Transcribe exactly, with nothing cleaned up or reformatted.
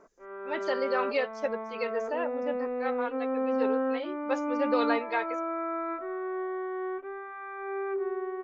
मैं चली जाऊंगी अच्छे बच्ची के जैसे, मुझे धक्का मारने की भी जरूरत नहीं, बस मुझे दो लाइन गा के